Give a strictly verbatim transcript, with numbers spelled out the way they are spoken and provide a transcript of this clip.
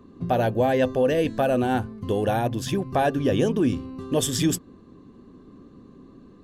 Paraguai, Aporé e Paraná, Dourados, Rio Pardo e Ayanduí. Nossos rios